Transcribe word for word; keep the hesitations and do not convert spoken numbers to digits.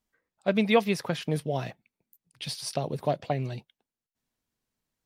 I mean, the obvious question is why? Just to start with quite plainly.